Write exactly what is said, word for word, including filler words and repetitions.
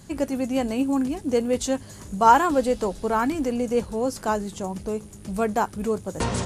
ਗਤੀਵਿਧੀਆਂ ਨਹੀਂ ਹੋਣਗੀਆਂ। ਦਿਨ ਵਿੱਚ ਬਾਰਾਂ ਵਜੇ ਤੋਂ ਪੁਰਾਣੀ ਦਿੱਲੀ ਦੇ ਹੌਜ਼ ਕਾਜ਼ੀ ਚੌਂਕ ਤੋਂ ਵੱਡਾ ਵਿਰੋਧ ਪ੍ਰਦਰਸ਼ਨ